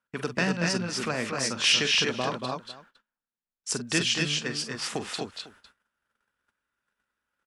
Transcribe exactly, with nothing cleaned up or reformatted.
If the banners and flags are shifted about, sedition is afoot.